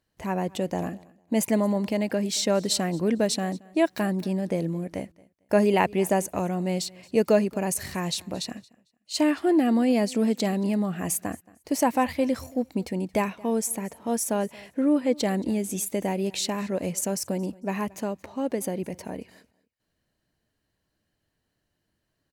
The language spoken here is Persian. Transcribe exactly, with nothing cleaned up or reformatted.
توجه دارن. مثل ما ممکنه گاهی شاد و شنگول باشن یا غمگین و دلمرده. گاهی لبریز از آرامش یا گاهی پر از خشم باشن. شهرها نمایی از روح جمعی ما هستن. تو سفر خیلی خوب میتونی ده ها و صدها سال روح جمعی زیسته در یک شهر رو احساس کنی و حتی پا بذاری به تاریخ.